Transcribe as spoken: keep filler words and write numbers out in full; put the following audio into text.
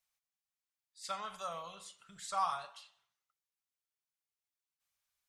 Some of those who saw it